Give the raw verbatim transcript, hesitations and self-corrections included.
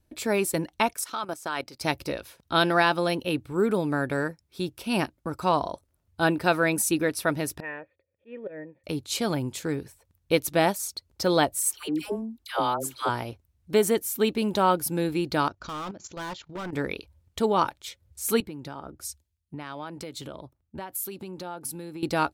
Trey's an ex-homicide detective, unraveling a brutal murder he can't recall. Uncovering secrets from his past, he learns a chilling truth. It's best to let sleeping dogs lie. Visit sleepingdogsmovie.com slash Wondery to watch Sleeping Dogs, now on digital. That's sleepingdogsmovie.com